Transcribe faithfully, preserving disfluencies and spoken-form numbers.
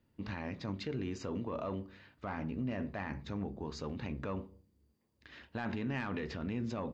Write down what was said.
thái trong triết lý sống của ông và những nền tảng cho một cuộc sống thành công. Làm thế nào để trở nên giàu